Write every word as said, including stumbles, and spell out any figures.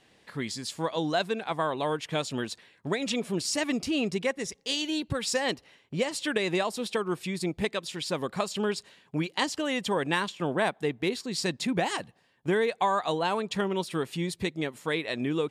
increases for eleven of our large customers, ranging from seventeen to get this eighty percent. Yesterday, they also started refusing pickups for several customers. We escalated to our national rep. They basically said, too bad. They are allowing terminals to refuse picking up freight at new locations